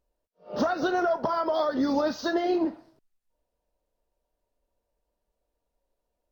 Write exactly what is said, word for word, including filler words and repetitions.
President Obama, are you listening?